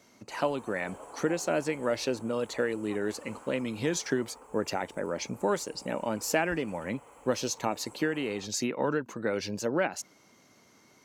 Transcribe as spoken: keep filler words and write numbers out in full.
a telegram criticizing Russia's military leaders and claiming his troops were attacked by Russian forces. Now, on Saturday morning, Russia's top security agency ordered Prigozhin's arrest.